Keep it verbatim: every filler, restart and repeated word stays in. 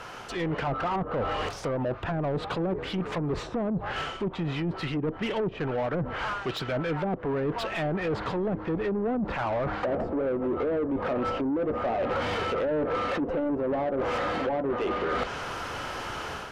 In Kakaako, thermal panels collect heat from the sun, which is used to heat up the ocean water, which then evaporates and is collected in one tower. That's where the air becomes humidified. The air contains a lot of water vapor.